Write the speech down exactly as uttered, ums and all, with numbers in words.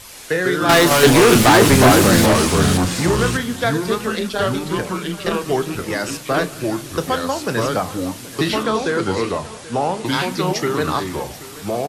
Fairy life. You're vibing with. You remember you've got to take your H I V pill. Important, yes, but the fun moment is gone. Did you know there's a long-acting treatment option?